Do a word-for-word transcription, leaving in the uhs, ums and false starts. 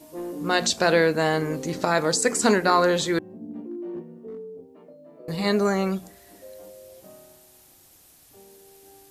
much better than the five or six hundred dollars you would handling.